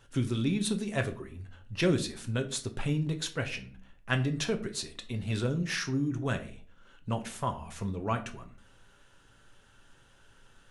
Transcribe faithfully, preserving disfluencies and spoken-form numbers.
Through the leaves of the evergreen, Joseph notes the pained expression and interprets it in his own shrewd way, not far from the right one.